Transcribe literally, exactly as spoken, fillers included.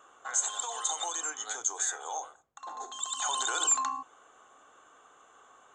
생동 저고리를 입혀주었어요. 오늘은